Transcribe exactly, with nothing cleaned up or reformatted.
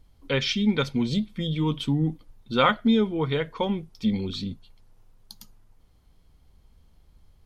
erschien das Musikvideo zu "Sag mir, woher kommt die Musik".